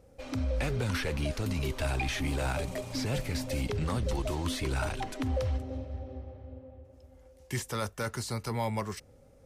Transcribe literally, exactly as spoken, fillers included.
Ebben segít a digitális világ. Szerkeszti Nagybodó Szilárd. Tisztelettel köszöntöm a Maros